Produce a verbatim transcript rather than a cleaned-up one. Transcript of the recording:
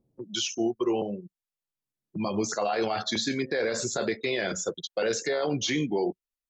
descubro um, uma música lá e um artista e me interessa em saber quem é, sabe? Parece que é um jingle